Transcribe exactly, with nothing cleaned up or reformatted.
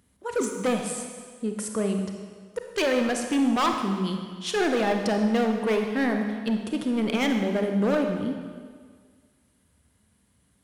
"What is this?" he exclaimed. "The fairy must be mocking me. Surely I've done no great harm in kicking an animal that annoyed me."